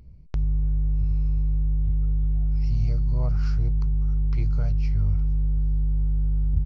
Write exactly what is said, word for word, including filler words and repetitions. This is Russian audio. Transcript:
егор шип пикачу